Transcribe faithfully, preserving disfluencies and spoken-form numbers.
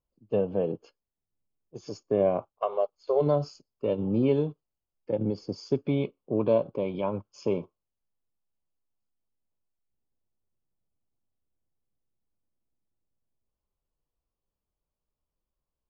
der Welt? Ist es der Amazonas, der Nil, der Mississippi oder der Yangtze?